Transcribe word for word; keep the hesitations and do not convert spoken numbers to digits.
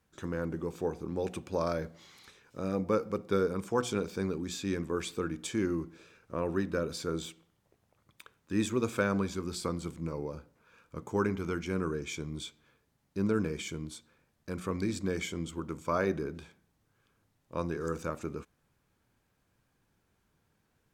command to go forth and multiply. Um, but but the unfortunate thing that we see in verse thirty-two, I'll read that. It says, "These were the families of the sons of Noah, according to their generations, in their nations, and from these nations were divided on the earth after the